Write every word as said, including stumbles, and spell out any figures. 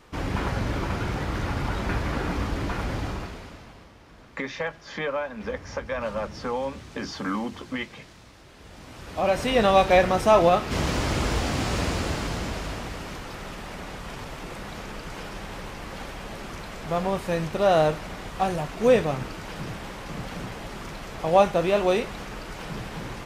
Geschäftsführer in sexta Generation ist Ludwig. Ahora sí, ya no va a caer más agua. Vamos a entrar a la cueva. Aguanta, ¿había algo ahí?